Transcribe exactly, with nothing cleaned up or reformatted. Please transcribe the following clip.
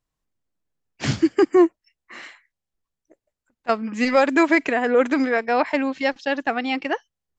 طب دي برضو فكرة، الأردن بيبقى جو حلو فيها في شهر تمانية كده.